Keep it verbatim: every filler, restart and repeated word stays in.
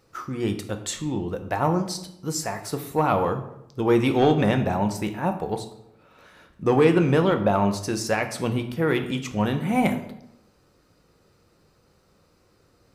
create a tool that balanced the sacks of flour the way the old man balanced the apples, the way the miller balanced his sacks when he carried each one in hand.